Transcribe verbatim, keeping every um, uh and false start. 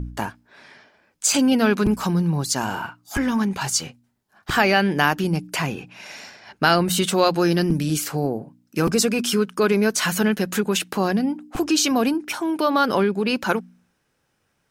있다. 챙이 넓은 검은 모자, 헐렁한 바지, 하얀 나비 넥타이, 마음씨 좋아 보이는 미소, 여기저기 기웃거리며 자선을 베풀고 싶어하는 호기심 어린 평범한 얼굴이 바로